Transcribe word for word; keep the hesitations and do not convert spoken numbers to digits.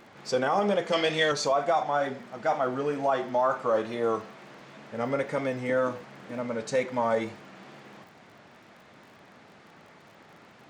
So now I'm going to come in here. So I've got my I've got my really light mark right here, and I'm going to come in here and I'm going to take my